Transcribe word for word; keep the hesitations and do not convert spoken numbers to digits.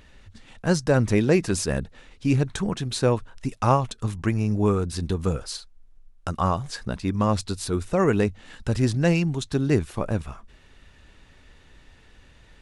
As Dante later said, he had taught himself the art of bringing words into verse, an art that he mastered so thoroughly that his name was to live forever.